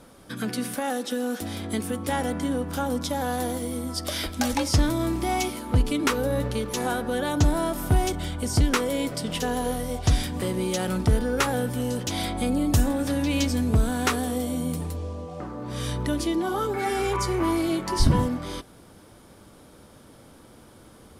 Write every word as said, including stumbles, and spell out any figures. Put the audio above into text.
I'm too fragile, and for that I do apologize. Maybe someday we can work it out, but I'm afraid it's too late to try. Baby, I don't dare to love you, and you know the reason why. Don't you know I'm way too weak to swim?